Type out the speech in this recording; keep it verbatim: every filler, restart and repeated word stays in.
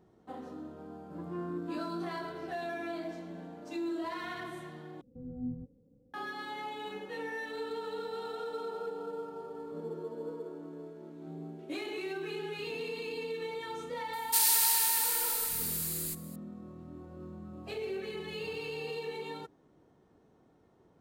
You'll have courage to last life through. If you believe in yourself, if you believe